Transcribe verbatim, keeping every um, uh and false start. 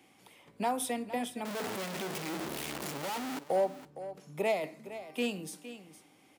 Now sentence number twenty-three. One of great kings